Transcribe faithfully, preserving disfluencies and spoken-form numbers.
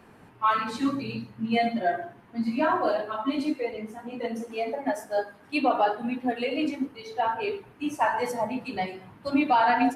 आणि शेवटी नियंत्रण, म्हणजे यावर आपले जे पेरेंट्स आहेत त्यांचं नियंत्रण असतं की बाबा तुम्ही ठरलेली जी उद्दिष्ट आहे ती साध्य झाली की नाही. तुम्ही बारावी